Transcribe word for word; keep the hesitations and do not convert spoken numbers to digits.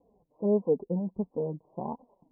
Favored any preferred sauce?